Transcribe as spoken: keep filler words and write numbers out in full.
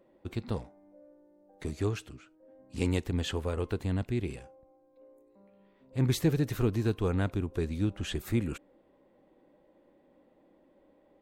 τοκετό και ο γιος τους γεννιέται με σοβαρότατη αναπηρία. Εμπιστεύεται τη φροντίδα του ανάπηρου παιδιού του σε φίλους